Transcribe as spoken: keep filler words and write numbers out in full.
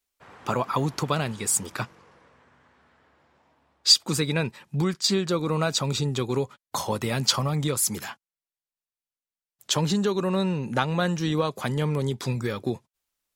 바로 아우토반 아니겠습니까? 십구 세기는 물질적으로나 정신적으로 거대한 전환기였습니다. 정신적으로는 낭만주의와 관념론이 붕괴하고